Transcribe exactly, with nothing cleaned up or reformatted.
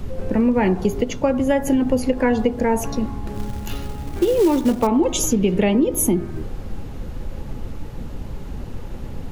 Промываем кисточку обязательно после каждой краски. И можно помочь себе границы